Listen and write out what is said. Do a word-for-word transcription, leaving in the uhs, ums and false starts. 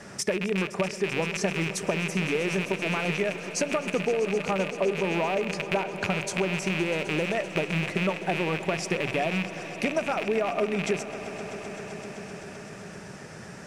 Stadium requested once every twenty years in Football Manager. Sometimes the board will kind of override that kind of twenty-year limit, but you cannot ever request it again. Given the fact we are only just